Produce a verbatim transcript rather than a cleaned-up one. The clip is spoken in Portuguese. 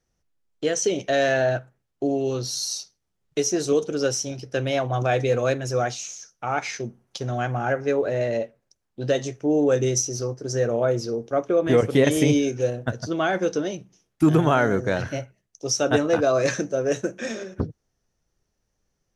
E assim, é, os esses outros assim que também é uma vibe herói, mas eu acho acho que não é Marvel, é do Deadpool ali, esses outros heróis, o próprio Pior que é sim. Homem-Formiga, é tudo Marvel também? Tudo Marvel, Ah, cara. tô sabendo legal, é, tá vendo?